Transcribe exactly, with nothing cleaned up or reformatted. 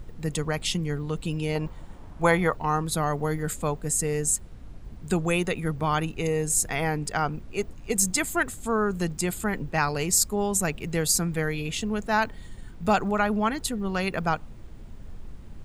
the direction you're looking in, where your arms are, where your focus is, the way that your body is. And um, it it's different for the different ballet schools. Like there's some variation with that. But what I wanted to relate about